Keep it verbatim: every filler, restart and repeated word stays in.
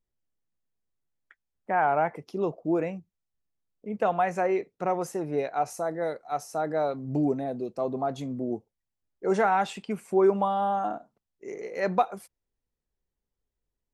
Caraca, que loucura, hein? Então, mas aí, pra você ver, a saga, a saga Buu, né, do tal do Majin Buu, eu já acho que foi uma. É, é ba-